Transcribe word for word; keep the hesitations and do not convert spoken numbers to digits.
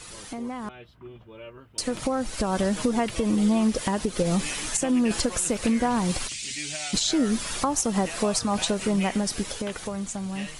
And now, her fourth daughter, who had been named Abigail, suddenly took sick and died. She also had four small children that must be cared for in some way.